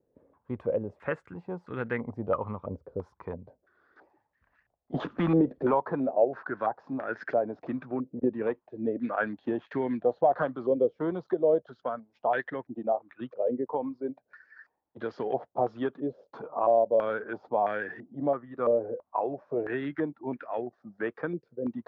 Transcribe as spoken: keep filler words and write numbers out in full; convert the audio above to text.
rituelles Festliches oder denken Sie da auch noch ans Christkind? Ich bin mit Glocken aufgewachsen. Als kleines Kind wohnten wir direkt neben einem Kirchturm. Das war kein besonders schönes Geläut. Das waren Stahlglocken, die nach dem Krieg reingekommen sind, wie das so oft passiert ist. Aber es war immer wieder aufregend und aufweckend, wenn die